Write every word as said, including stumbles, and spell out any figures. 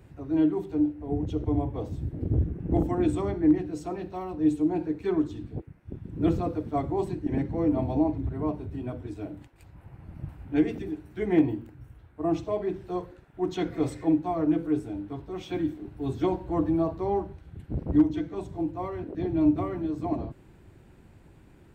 edhe në luftën U Q P M P-s. Konformizojmë me mjete sanitare dhe instrumente kirurgjike, ndërsa të plagosit i mekojnë ambulantën private ti në Prizren. Në vitin dy mijë e një, pranë shtabit të U Q K-s kombëtare në Prizren, doktor Sherifi u zgjodh koordinator i U Q K-s kombëtare deri në ndarjen e zonave